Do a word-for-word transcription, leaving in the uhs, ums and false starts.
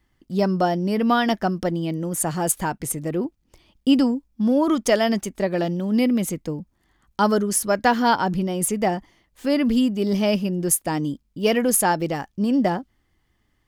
ಎಂಬ ನಿರ್ಮಾಣ ಕಂಪನಿಯನ್ನು ಸಹ ಸ್ಥಾಪಿಸಿದರು, ಇದು ಮೂರು ಚಲನಚಿತ್ರಗಳನ್ನು ನಿರ್ಮಿಸಿತು; ಅವರು ಸ್ವತಃ ಅಭಿನಯಿಸಿದ ಫಿರ್ ಭೀ ದಿಲ್ ಹೈ ಹಿಂದೂಸ್ತಾನಿ (ಎರಡು ಸಾವಿರ) ನಿಂದ